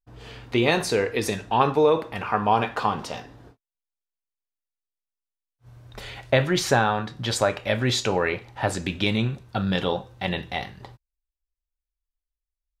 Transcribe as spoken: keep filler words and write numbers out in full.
The answer is in envelope and harmonic content. Every sound, just like every story, has a beginning, a middle, and an end.